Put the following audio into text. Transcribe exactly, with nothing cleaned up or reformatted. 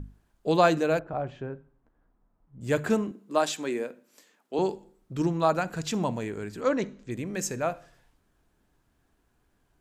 olaylara karşı yakınlaşmayı, o durumlardan kaçınmamayı öğretir. Örnek vereyim, mesela